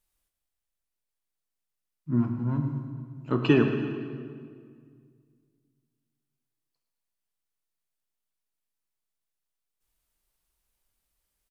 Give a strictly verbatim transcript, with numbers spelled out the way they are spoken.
Mhm. Ok.